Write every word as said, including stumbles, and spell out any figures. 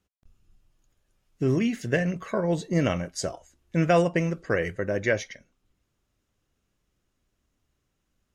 The leaf then curls in on itself, enveloping the prey for digestion.